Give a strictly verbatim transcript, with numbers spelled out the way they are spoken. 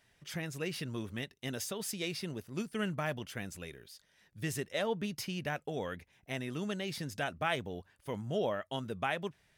Translation Movement in association with Lutheran Bible Translators. Visit L B T dot org and illuminations dot bible for more on the Bible.